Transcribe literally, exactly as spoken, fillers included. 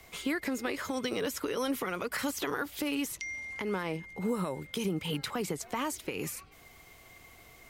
Here comes my holding in a squeal in front of a customer face. And my, whoa, getting paid twice as fast face.